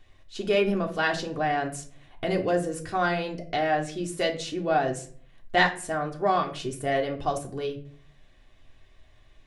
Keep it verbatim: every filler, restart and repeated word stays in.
She gave him a flashing glance, and it was as kind as he said she was. "That sounds wrong," she said impulsively.